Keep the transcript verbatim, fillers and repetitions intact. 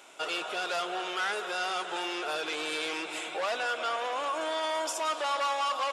أولئك لهم عذاب أليم ولمن صبر